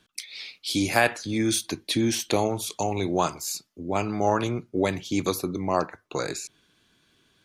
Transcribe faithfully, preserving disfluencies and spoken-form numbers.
He had used the two stones only once, one morning when he was at the market-place.